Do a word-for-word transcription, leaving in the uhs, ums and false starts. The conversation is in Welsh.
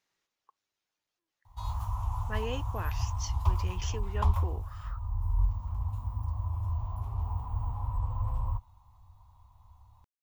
Mae ei gwallt wedi ei lliwio'n goch.